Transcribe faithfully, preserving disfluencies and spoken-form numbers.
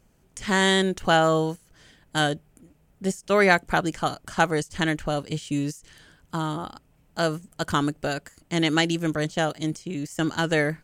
ten, twelve, uh, this story arc probably co- covers ten or twelve issues uh, of a comic book, and it might even branch out into some other